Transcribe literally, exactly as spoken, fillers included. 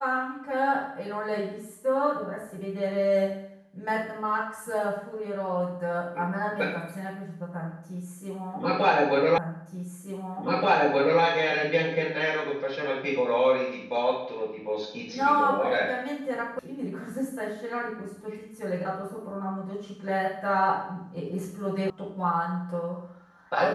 Punk e non l'hai visto, dovresti vedere Mad Max Fury Road. A me l'ambientazione è piaciuta tantissimo. Ma quale quello là? Tantissimo. Ma quale quello là che era in bianco e nero, che faceva anche i colori, di botto, tipo schizzi no, di colore? No, praticamente era... Io mi ricordo questa scena di questo tizio legato sopra una motocicletta e esplodeva tutto quanto. Ma